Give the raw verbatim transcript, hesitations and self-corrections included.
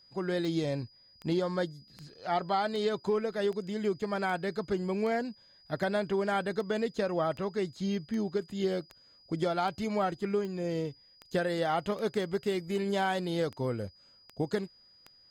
kulwele yen ni yom arbani ye kole ka yuko dil yuko manade ka piny mangwen akanan tu nade ka bene charwa to ke chi piu ka tiek ku jola tim war chi luny ne chare ya to ke be ke dil nyaay ni ye kole ku ken